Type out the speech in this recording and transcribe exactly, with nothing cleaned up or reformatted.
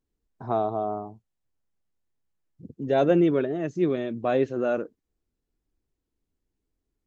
हाँ हाँ। ज्यादा नहीं बढ़े हैं, ऐसे ही हुए हैं बाईस हजार।